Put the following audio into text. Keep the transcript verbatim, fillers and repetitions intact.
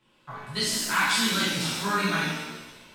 This is actually like it's hurting my